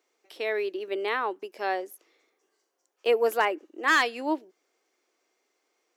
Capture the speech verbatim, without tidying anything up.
carried even now, because it was like, nah, you will